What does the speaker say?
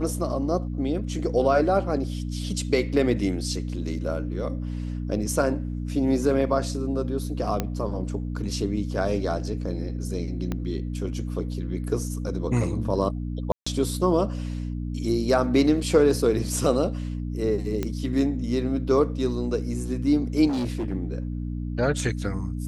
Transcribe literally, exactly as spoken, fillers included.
sonrasını anlatmayayım. Çünkü olaylar hani hiç, hiç beklemediğimiz şekilde ilerliyor. Hani sen filmi izlemeye başladığında diyorsun ki abi tamam çok klişe bir hikaye gelecek. Hani zengin bir çocuk, fakir bir kız. Hadi bakalım falan başlıyorsun ama yani benim şöyle söyleyeyim sana, iki bin yirmi dört yılında izlediğim en iyi filmdi. Gerçekten mi?